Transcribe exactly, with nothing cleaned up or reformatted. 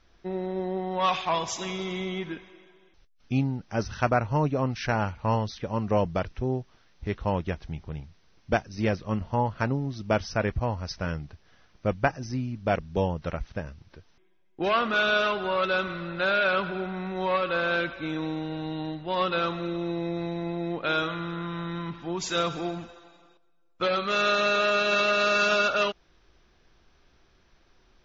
وحصید. این از خبرهای آن شهرهاست که آن را بر تو حکایت می کنیم. بعضی از آنها هنوز بر سر پا هستند و بعضی بر باد رفتند. وما ظلمناهم ولكن ظلموا أنفسهم فما